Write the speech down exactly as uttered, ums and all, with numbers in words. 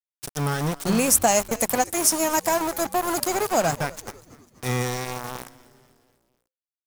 Λίστα έχετε κρατήσει για να κάνουμε το επόμενο και γρήγορα. Ε...